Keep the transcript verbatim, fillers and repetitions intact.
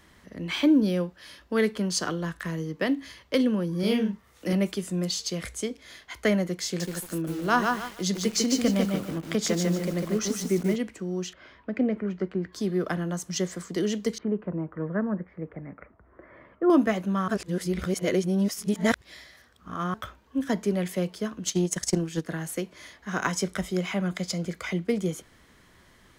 نحنيو ولكن ان شاء الله قريبا. المهم هنا كيف ما شتي اختي حطينا داكشي اللي قسم الله، جبت داكشي اللي كناكلو، ما بقيتش انا ما كناكلوش الزبيب، ما جبتوش، ما كناكلوش داك الكيوي واناناس مجفف، وجبت داكشي اللي كناكلو فريمون داكشي اللي كناكلو. ومن بعد ما دوزي الخبيز على جنيني وسدينا اه غدينا الفاكهه، مشيت اختي نوجد راسي، عرفتي بقى فيا الحال ما لقيتش عندي الكحل بلدياتي.